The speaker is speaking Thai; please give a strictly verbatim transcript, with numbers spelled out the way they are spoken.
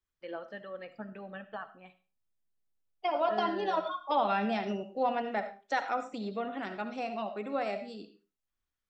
เดี๋ยวเราจะโดนในคอนโดมันปรับไงแต่ว่าเอตอนที่เราลออกออกอ่ะเนี่ยหนูกลัวมันแบบจะเอาสีบนผนังกำแพงออกไปด้วยอ่ะพี่